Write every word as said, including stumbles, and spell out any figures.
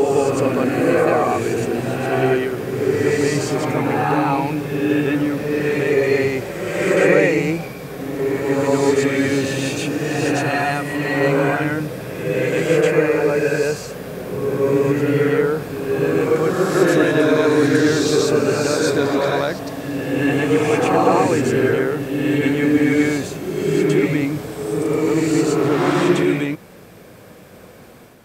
holds up underneath there, obviously. So your, your base is coming down, and then you make a tray. You can also use an inch, inch and a half angle iron. Make a tray like this. Goes here, and then put perforate in the middle here just so the dust doesn't collect. And then you put your dollies in here, and you can use tubing, little pieces of tubing.